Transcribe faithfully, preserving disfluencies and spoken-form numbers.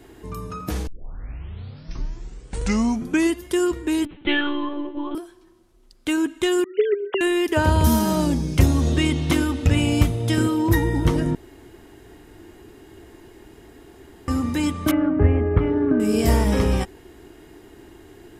Dooby dooby doo, doo doo doo doo doo, dooby dooby doo, dooby dooby doo, yeah.